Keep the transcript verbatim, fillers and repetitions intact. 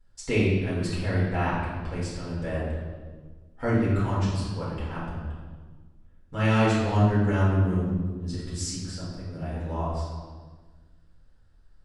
Stating I was carried back and placed on a bed, hardly conscious of what had happened. My eyes wandered round the room as if to seek something that I had lost.